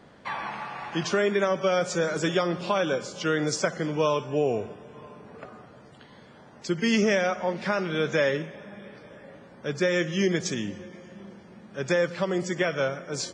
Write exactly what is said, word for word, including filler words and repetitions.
He trained in Alberta as a young pilot during the Second World War. To be here on Canada Day, a day of unity, a day of coming together as